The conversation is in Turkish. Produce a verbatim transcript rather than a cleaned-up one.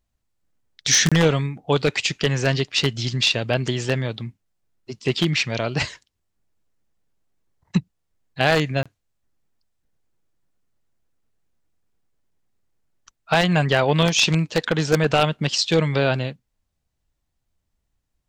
Düşünüyorum o da küçükken izlenecek bir şey değilmiş ya. Ben de izlemiyordum. Zekiymişim herhalde. Aynen. Aynen ya onu şimdi tekrar izlemeye devam etmek istiyorum ve hani